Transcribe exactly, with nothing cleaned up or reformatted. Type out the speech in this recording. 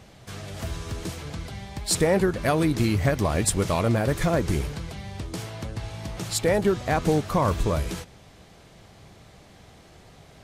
Standard L E D headlights with automatic high beam. Standard Apple CarPlay.